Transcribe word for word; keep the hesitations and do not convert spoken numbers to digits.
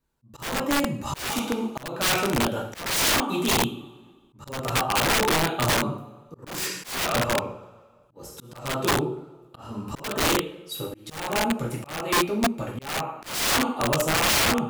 भवते भाषितुम् अवकाशं न दत्तम् इति भवतः आरोपेण अहं रुष्टः अभवम्। वस्तुतः तु अहं भवते स्वविचारान् प्रतिपादयितुं पर्याप्तान् अवसरान्